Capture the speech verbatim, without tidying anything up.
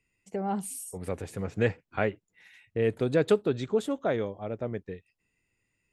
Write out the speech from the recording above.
してます。ご無沙汰してますね。はい。えっと、じゃあちょっと自己紹介を改めて